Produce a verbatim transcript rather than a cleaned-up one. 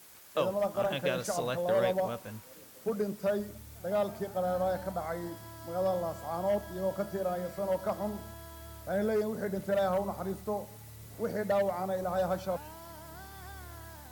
ciidamada qaranka ee shacabka weapon ku dhintay dagaalkii qaraaraha ka dhacay magaalada Laascaanood iyo ka tiiraysan oo ka xun ay leeyihiin wixii dhintay Ilaahay ha u naxariisto wixii dhaawacana Ilaahay ha shaafiyo